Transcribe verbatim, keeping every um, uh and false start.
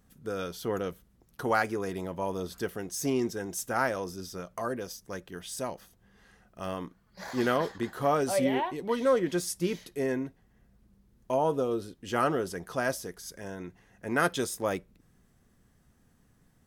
the sort of coagulating of all those different scenes and styles is an artist like yourself. Um, you know, because oh, yeah? you, well, you know, you're just steeped in all those genres and classics, and, and not just like